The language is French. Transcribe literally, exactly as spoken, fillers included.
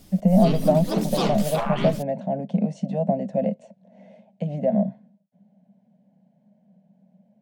C'était un des parents qui est complètement irresponsable de mettre un loquet aussi dur dans des toilettes. Évidemment.